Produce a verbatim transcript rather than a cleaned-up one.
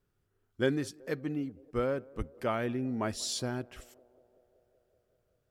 Then this ebony bird beguiling my sad